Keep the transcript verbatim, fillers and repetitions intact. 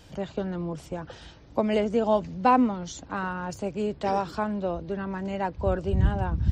región de Murcia. Como les digo, vamos a seguir trabajando de una manera coordinada